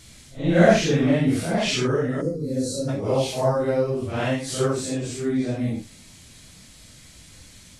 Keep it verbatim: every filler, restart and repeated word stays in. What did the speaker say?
And you're actually a manufacturer, and you're looking at something like Wells Fargo, banks, service industries. I mean,